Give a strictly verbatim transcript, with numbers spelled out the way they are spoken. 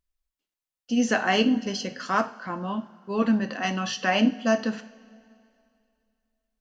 Diese eigentliche Grabkammer wurde mit einer Steinplatte